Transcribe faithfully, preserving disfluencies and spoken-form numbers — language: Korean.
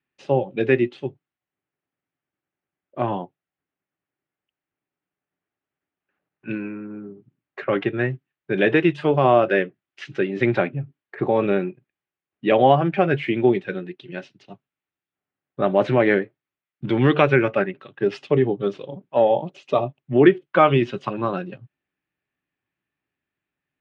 서 레데리 투. 어. 음. 그러긴 해. 근데 레데리 투가 네 진짜 인생작이야. 그거는 영화 한 편의 주인공이 되는 느낌이야 진짜. 나 마지막에 눈물까지 흘렸다니까 그 스토리 보면서. 어 진짜 몰입감이 진짜 장난 아니야.